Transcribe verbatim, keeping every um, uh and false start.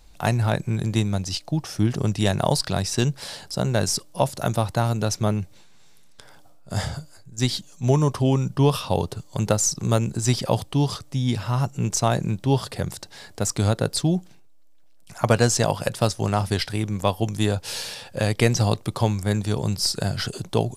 Einheiten, in denen man sich gut fühlt und die ein Ausgleich sind, sondern da ist oft einfach darin, dass man äh, sich monoton durchhaut und dass man sich auch durch die harten Zeiten durchkämpft. Das gehört dazu. Aber das ist ja auch etwas, wonach wir streben, warum wir äh, Gänsehaut bekommen, wenn wir uns äh, do-